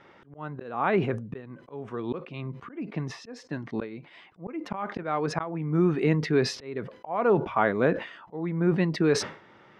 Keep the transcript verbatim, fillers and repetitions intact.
one that I have been overlooking pretty consistently. What he talked about was how we move into a state of autopilot, or we move into a